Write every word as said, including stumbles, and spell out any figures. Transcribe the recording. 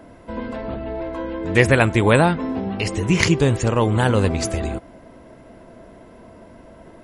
Desde la antigüedad, este dígito encerró un halo de misterio.